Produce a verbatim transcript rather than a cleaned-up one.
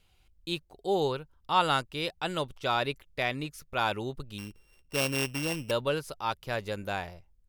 इक होर, हालां-के अनौपचारक टेनिस प्रारूप गी कैनेडियन डबल्स आखेआ जंदा ऐ।